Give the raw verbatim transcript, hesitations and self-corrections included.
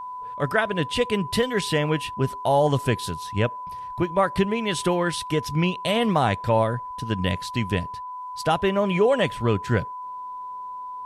or grabbing a chicken tender sandwich with all the fixins. Yep, Quick Mart Convenience Stores gets me and my car to the next event. Stop in on your next road trip.